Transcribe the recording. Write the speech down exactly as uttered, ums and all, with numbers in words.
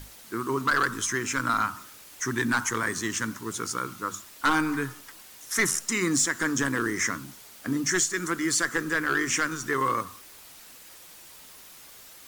those by registration are through the naturalization process. Just, and fifteen second generation. And interesting for these second generations, they were